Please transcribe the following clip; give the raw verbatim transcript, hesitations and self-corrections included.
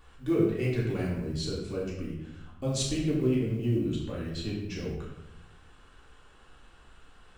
Good, ain't it, Langley? Said Fledgeby, unspeakably amused by his hidden joke.